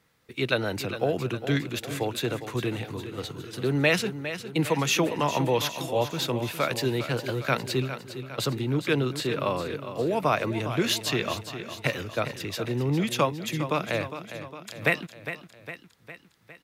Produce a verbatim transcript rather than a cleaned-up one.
et eller andet antal år vil du dø, hvis du fortsætter på den her måde, og så videre. Så det er jo en masse informationer om vores kroppe, som vi før i tiden ikke havde adgang til, og som vi nu bliver nødt til at overveje, om vi har lyst til at have adgang til. Så det er nogle nye typer af valg,